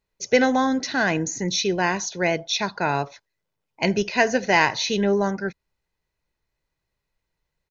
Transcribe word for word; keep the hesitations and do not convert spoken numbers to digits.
It's been a long time since she last read Chekhov, and because of that she no longer